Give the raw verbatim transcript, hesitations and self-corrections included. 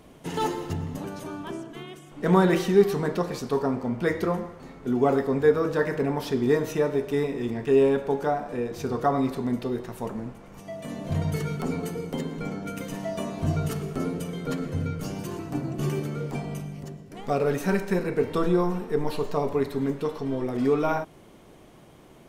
Hemos elegido instrumentos que se tocan con plectro en lugar de con dedos, ya que tenemos evidencia de que en aquella época eh, se tocaban instrumentos de esta forma. Para realizar este repertorio hemos optado por instrumentos como la viola,